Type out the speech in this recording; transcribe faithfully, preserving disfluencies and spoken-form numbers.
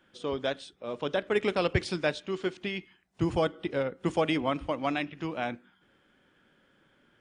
So that's uh, for that particular color pixel, that's two fifty, two forty, uh, two forty, one ninety-two, and